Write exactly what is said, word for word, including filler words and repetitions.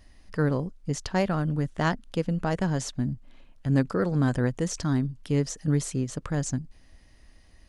girdle is tied on with that given by the husband, and the girdle mother at this time gives and receives a present.